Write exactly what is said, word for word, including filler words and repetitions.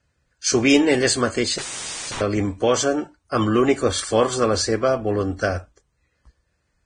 Sovint elles mateixes se l'imposen amb l'únic esforç de la seva voluntat.